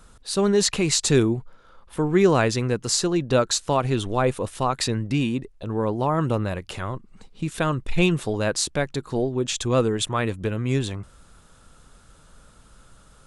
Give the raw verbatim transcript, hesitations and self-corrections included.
So in this case too, for realizing that the silly ducks thought his wife a fox indeed and were alarmed on that account, he found painful that spectacle which to others might have been amusing.